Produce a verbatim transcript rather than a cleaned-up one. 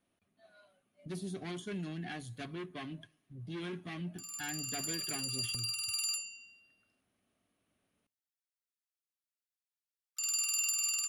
This is also known as double-pumped, dual-pumped, and double-transition.